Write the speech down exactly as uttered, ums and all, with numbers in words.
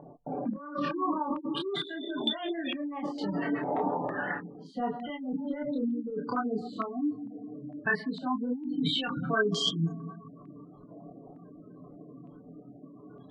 Certaines têtes nous les connaissons parce qu'ils sont venus plusieurs fois ici.